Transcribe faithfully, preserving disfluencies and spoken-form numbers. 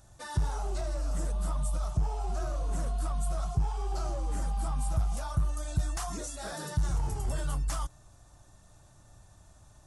Here comes the, here comes the, here comes the. Y'all don't really want it now. When I'm coming.